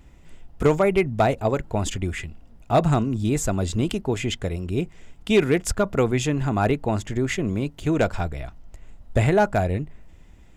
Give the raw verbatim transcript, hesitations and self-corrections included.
Provided by our constitution. अब हम ये समझने की कोशिश करेंगे कि रिट्स का प्रोविज़न हमारे कॉन्स्टिट्यूशन में क्यों रखा गया। पहला कारण,